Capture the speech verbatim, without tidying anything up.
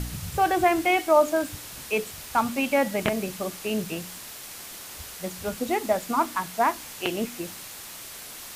So this entire process is completed within the fifteen days. This procedure does not attract any fees.